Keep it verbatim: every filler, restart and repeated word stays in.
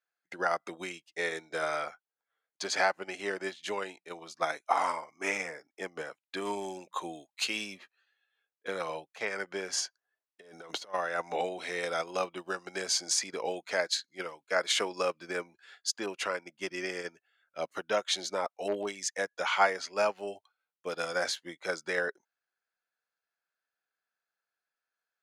throughout the week, and uh, just happened to hear this joint. It was like, oh man, M F Doom, Kool Keith, you know, Cannabis. And I'm sorry, I'm an old head. I love to reminisce and see the old cats, you know, got to show love to them, still trying to get it in. Uh, production's not always at the highest level, but uh, that's because they're